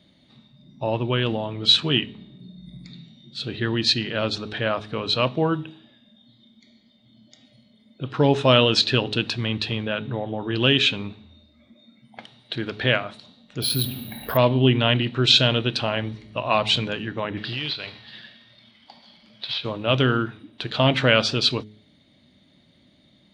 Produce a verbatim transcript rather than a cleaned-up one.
all the way along the sweep. So here we see as the path goes upward, the profile is tilted to maintain that normal relation to the path. This is probably ninety percent of the time the option that you're going to be using. To show another, to contrast this with